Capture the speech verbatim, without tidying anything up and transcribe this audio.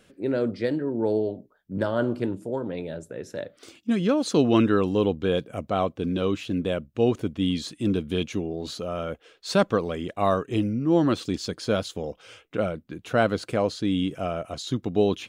you know, gender role non-conforming, as they say. You know, you also wonder a little bit about the notion that both of these individuals uh, separately are enormously successful. Uh, Travis Kelce, uh, a Super Bowl